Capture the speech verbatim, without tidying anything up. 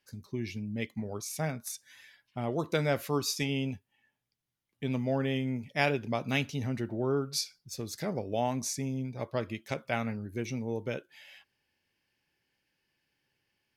conclusion make more sense. I uh, worked on that first scene in the morning, added about nineteen hundred words. So it's kind of a long scene. I'll probably get cut down in revision a little bit.